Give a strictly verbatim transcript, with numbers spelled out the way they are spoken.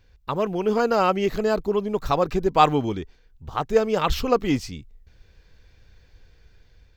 আমার মনে হয় না আমি এখানে আর কোনওদিনও খাবার খেতে পারব বলে। ভাতে আমি আরশোলা পেয়েছি।